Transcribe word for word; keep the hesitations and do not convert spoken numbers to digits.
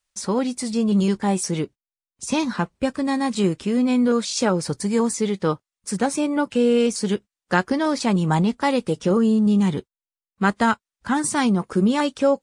創立時に入会する。せんはっぴゃくななじゅうきゅうねん同志社を卒業すると、津田専の経営する学農社に招かれて教員になる。また、関西の組合協